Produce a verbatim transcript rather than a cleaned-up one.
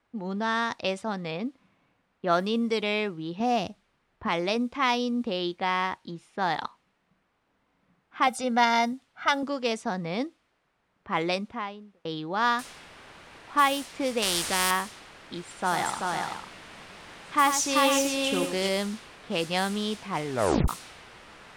문화에서는 연인들을 위해 발렌타인데이가 있어요. 하지만 한국에서는 발렌타인데이와 화이트데이가 있어요. 사실 조금 개념이 달라요.